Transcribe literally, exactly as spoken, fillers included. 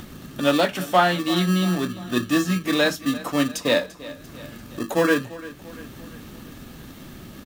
An Electrifying Evening with the Dizzy Gillespie Quintet, recorded